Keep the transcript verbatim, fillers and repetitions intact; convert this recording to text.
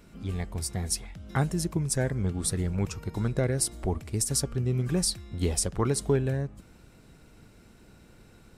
y en la constancia. Antes de comenzar, me gustaría mucho que comentaras por qué estás aprendiendo inglés, ya sea por la escuela,